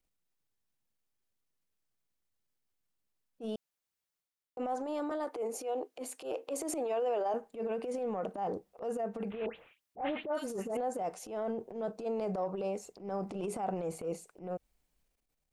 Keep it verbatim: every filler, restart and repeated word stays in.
Y lo que más me llama la atención es que ese señor de verdad yo creo que es inmortal. O sea, porque hace todas sus escenas de acción, no tiene dobles, no utiliza arneses, no